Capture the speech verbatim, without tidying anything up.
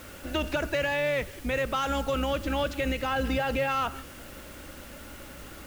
दूध करते रहे, मेरे बालों को नोच नोच के निकाल दिया गया।